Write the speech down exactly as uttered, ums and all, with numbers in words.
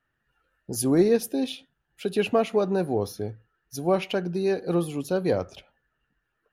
Zły jesteś? Przecież masz ładne włosy, zwłaszcza gdy je rozrzuca wiatr.